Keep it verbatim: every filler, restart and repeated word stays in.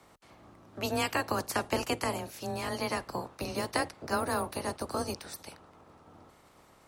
Binakako txapelketaren finalerako pilotak gaur aukeratuko dituzte.